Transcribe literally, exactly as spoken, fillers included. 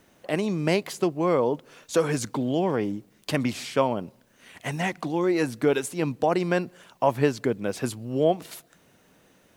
And he makes the world so his glory can be shown. And that glory is good. It's the embodiment of his goodness, his warmth,